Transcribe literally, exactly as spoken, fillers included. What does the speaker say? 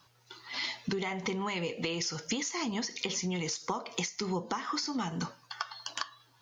Durante nueve de esos diez años, el señor Spock estuvo bajo su mando.